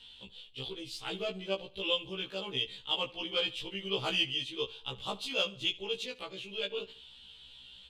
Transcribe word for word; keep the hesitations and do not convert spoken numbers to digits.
যখন এই সাইবার নিরাপত্তা লঙ্ঘনের কারণে আমার পরিবারের ছবিগুলো হারিয়ে গিয়েছিল আর ভাবছিলাম যে করেছে তাকে শুধু একবার